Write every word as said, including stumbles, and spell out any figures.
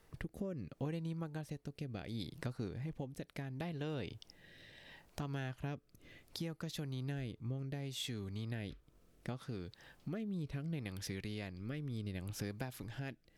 ทุกคนโอเรนิมังกาเซโตเกบะอิก็คือให้ผมจัดการได้เลยต่อมาครับเกียวกะโชนิไนมงไดชูนิไนก็คือไม่มีทั้งในหนังสือเรียนไม่มีในหนังสือแบบฝึกหัด